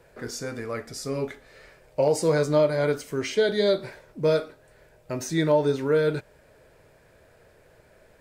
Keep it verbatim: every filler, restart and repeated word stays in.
Like I said, they like to soak. Also has not had its first shed yet, but I'm seeing all this red.